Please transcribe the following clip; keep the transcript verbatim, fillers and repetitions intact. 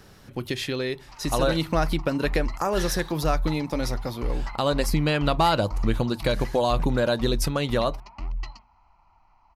potěšili, sice ale... do nich mlátí pendrekem, ale zase jako v zákoně jim to nezakazujou. Ale nesmíme jim nabádat, abychom teďka jako Polákům neradili, co mají dělat.